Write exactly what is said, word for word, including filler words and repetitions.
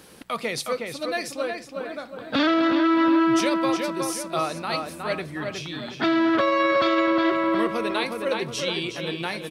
Okay, so for, okay, for the next lick, next lick jump up jump to this uh, ninth uh, fret of your G. We're going to play the ninth fret of the G and the ninth